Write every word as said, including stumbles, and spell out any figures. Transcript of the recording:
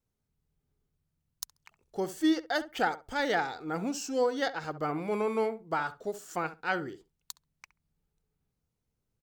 Kofi atwa paya n'ahosuo yɛ ahabammono no baako fa awe.